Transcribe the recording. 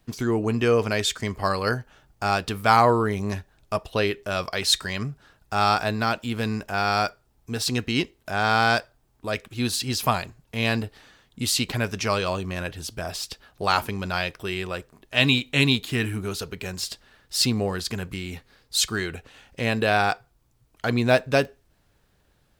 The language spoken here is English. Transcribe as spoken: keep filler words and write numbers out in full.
through a window of an ice cream parlor, uh, devouring a plate of ice cream, uh, and not even uh, missing a beat. Uh, like he was, he's fine. And you see kind of the Jolly Ollie man at his best, laughing maniacally. Like any any kid who goes up against Seymour is going to be screwed. And uh, I mean that that